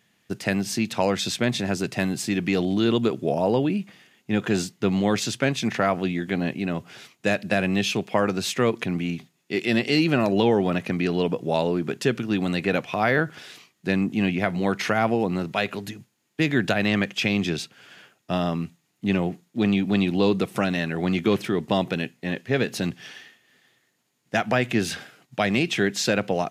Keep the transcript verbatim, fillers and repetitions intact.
the tendency, taller suspension has a tendency to be a little bit wallowy, you know, because the more suspension travel you're going to, you know, that, that initial part of the stroke can be, and even a lower one, it can be a little bit wallowy, but typically when they get up higher, then, you know, you have more travel and the bike will do bigger dynamic changes. Um, you know, when you, when you load the front end or when you go through a bump and it, and it pivots, and that bike is by nature, it's set up a lot